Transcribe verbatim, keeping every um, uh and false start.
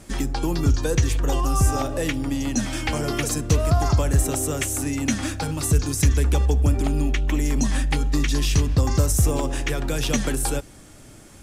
Que tu me pedes pra dançar, ei mina. Para você toque tu parece assassina. Mesmo seduzir daqui a pouco entro no clima. E o D J chuta o da só e a gaja percebe.